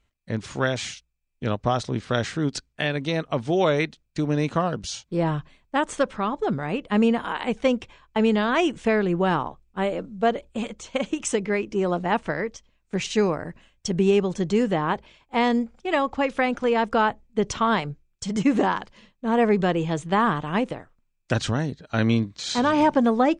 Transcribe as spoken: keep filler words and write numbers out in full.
and fresh, you know, possibly fresh fruits. And again, avoid too many carbs. Yeah, that's the problem, right? I mean, I think, I mean, I eat fairly well, I, but it takes a great deal of effort, for sure, to be able to do that. And, you know, quite frankly, I've got the time to do that. Not everybody has that either. That's right. I mean, and I happen to like